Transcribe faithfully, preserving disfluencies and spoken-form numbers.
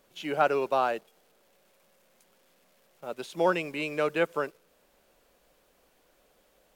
teach you how to abide. Uh, this morning being no different.